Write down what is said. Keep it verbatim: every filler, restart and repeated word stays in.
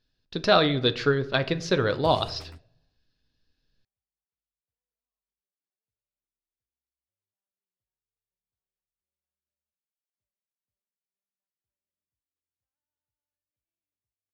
To tell you the truth, I consider it lost.